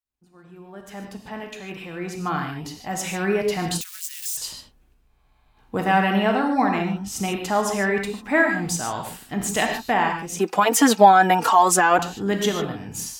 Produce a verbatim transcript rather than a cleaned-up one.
where he will attempt to penetrate Harry's mind as Harry attempts to resist. Without any other warning, Snape tells Harry to prepare himself and steps back as he points his wand and calls out Legilimens.